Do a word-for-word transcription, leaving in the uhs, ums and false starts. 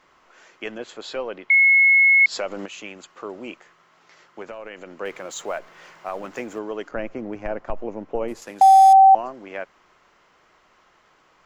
In this facility, seven machines per week without even breaking a sweat. Uh, when things were really cranking, we had a couple of employees, things were long, we had